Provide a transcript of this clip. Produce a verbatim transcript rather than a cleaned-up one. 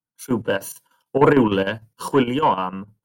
rhywbeth o rywle, chwilio am